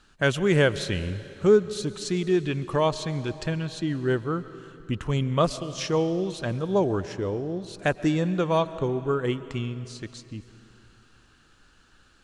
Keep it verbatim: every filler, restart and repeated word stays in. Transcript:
As we have seen, Hood succeeded in crossing the Tennessee River between Muscle Shoals and the Lower Shoals at the end of October eighteen sixty-four.